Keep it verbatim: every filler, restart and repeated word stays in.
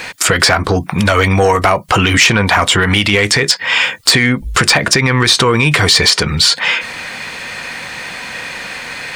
for example, knowing more about pollution and how to remediate it, to protecting and restoring ecosystems.